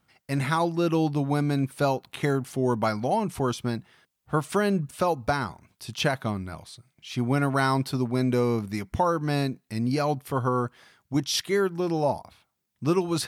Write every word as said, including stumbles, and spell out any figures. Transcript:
and how little the women felt cared for by law enforcement, her friend felt bound to check on Nelson. She went around to the window of the apartment and yelled for her, which scared Little off. Little was